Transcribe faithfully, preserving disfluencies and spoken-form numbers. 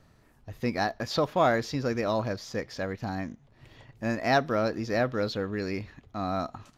I think I, so far it seems like they all have six every time. And then Abra, these Abras are really uh,